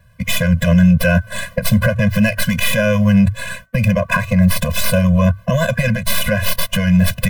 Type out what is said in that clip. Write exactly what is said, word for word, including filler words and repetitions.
week's show done and uh, get some prep in for next week's show and thinking about packing and stuff. So uh, I might appear a bit stressed during this particular